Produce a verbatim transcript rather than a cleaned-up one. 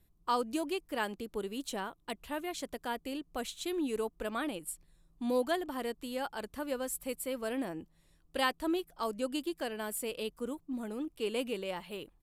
औद्योगिक क्रांतीपूर्वीच्या अठराव्या शतकातील पश्चिम युरोपप्रमाणेच मोगल भारतीय अर्थव्यवस्थेचे वर्णन प्राथमिक औद्योगिकीकरणाचे एक रूप म्हणून केले गेले आहे.